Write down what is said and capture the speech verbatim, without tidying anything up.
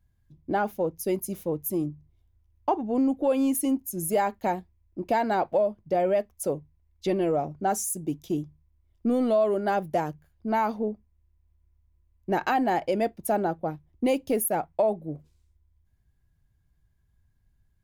n'afọ twenty fourteen. Ọ bụbu nnukwu onye isi ntụziaka nke a na-akpọ Director General n'asụsụ Bekee n'ụlọ ọrụ NAFDAC na-ahụ na a na-emepụta nakwa na-ekesa ọgwụ